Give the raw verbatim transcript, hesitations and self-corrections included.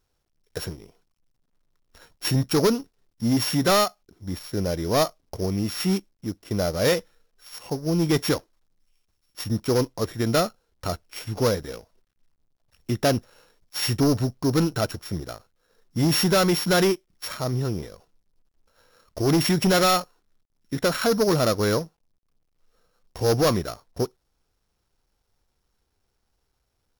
진쪽은 이시다 미쓰나리와 고니시 유키나가의 서군이겠죠. 진쪽은 어떻게 된다? 다 죽어야 돼요. 일단 지도부급은 다 죽습니다. 이시다 미쓰나리 참형이에요. 고니시 유키나가 일단 할복을 하라고 해요. 거부합니다. 고...